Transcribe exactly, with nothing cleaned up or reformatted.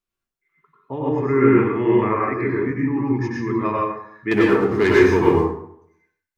Alle freonen oan wa't ik in útnûging stjoerd haw, binne opgewezen wurden.